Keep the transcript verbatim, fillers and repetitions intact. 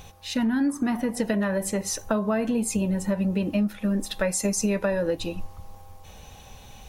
Shannon's methods of analysis are widely seen as having been influenced by sociobiology.